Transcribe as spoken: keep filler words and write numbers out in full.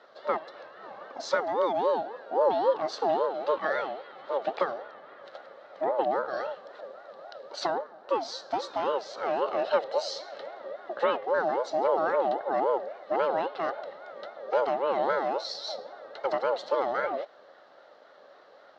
Suddenly, me and Swing the eye will become moving eye. So this, these days I, I have this great moment in the morning when, when I wake up and I realize that I'm still alive.